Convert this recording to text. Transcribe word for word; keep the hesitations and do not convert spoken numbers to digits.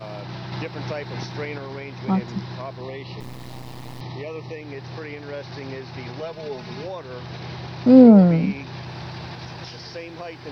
Uh, different type of strainer arrangement in operation. The other thing that's pretty interesting is the level of water mm. will be the same height